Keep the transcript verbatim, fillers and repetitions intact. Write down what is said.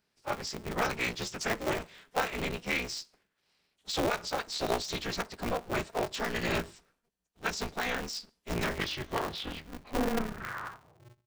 obviously be relegated just the type of way. But in any case, so what? So, so those teachers have to come up with alternative lesson plans in their history classes.